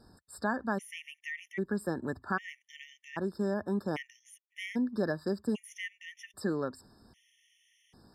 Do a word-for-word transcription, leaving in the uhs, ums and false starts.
Start by saving thirty-three percent with Prime on all body care and candles. Then get a fifteen step bunch of tulips.